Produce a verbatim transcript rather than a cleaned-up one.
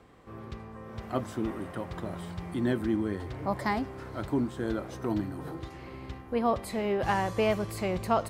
Absolutely top class in every way. Okay. I couldn't say that strong enough. We hope to uh, be able to talk